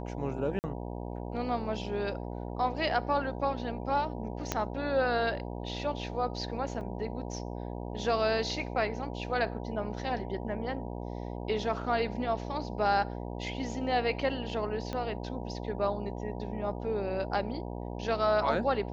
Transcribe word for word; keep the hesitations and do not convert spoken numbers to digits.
Tu manges de la viande? Non, non, moi je... En vrai, à part le porc, j'aime pas. Du coup, c'est un peu euh, chiant, tu vois, parce que moi, ça me dégoûte. Genre, euh, je sais que par exemple, tu vois, la copine de mon frère, elle est vietnamienne. Et genre, quand elle est venue en France, bah, je cuisinais avec elle, genre, le soir et tout, parce que, bah, on était devenus un peu euh, amis. Genre, euh, ouais. En gros, elle est